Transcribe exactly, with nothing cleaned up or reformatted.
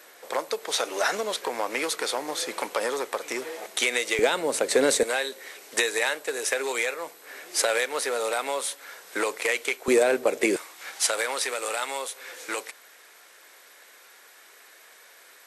Pronto, pues saludándonos como amigos que somos y compañeros de partido. Quienes llegamos a Acción Nacional desde antes de ser gobierno, sabemos y valoramos lo que hay que cuidar al partido. Sabemos y valoramos lo que...